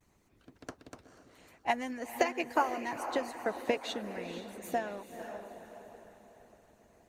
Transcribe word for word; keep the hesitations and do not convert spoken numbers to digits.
And then the second column, that's just for fiction reads. So